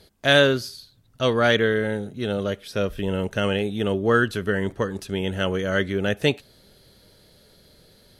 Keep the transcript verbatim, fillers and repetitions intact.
as a writer, you know, like yourself, you know, in comedy, you know, words are very important to me and how we argue. And I think